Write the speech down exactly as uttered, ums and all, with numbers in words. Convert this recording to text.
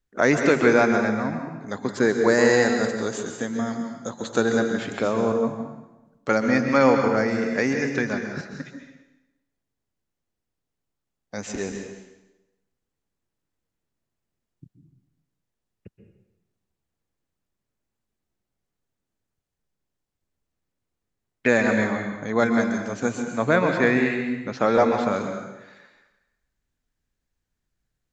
Ahí estoy pedándole, ¿no? El ajuste de cuerdas, todo ese tema, ajustar el amplificador, ¿no? Para mí es nuevo, pero ahí, ahí le estoy dando. Así es. Bien, amigo, igualmente. Entonces, nos vemos y ahí nos hablamos al,